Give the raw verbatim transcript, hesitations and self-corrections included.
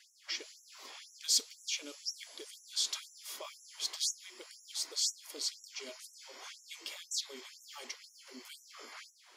Dissipation of active in this type of fires to sleep uselessly physical jet fuel, encapsulating hydrogen vapor.